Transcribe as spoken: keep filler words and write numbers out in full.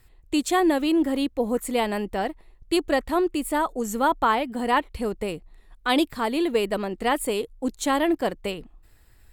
तिच्या नवीन घरी पोहोचल्यानंतर, ती प्रथम तिचा उजवा पाय घरात ठेवते आणि खालील वेदमंत्राचे उच्चारण करते.